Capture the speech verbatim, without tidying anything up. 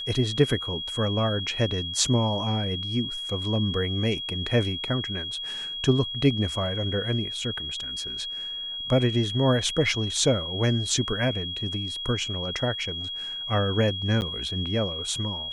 It is difficult for a large-headed, small-eyed youth of lumbering make and heavy countenance to look dignified under any circumstances, but it is more especially so when superadded to these personal attractions are a red nose and yellow small.